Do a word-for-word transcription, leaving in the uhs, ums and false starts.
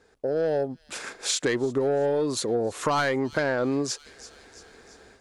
or stable doors, or frying pans.